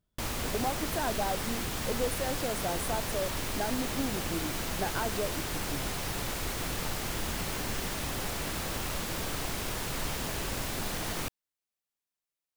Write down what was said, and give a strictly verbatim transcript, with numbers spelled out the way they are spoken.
Okpomọkụ taa ga-adị ogo Celsius asatọ na nnukwu urukpuru na ajọ ikuku.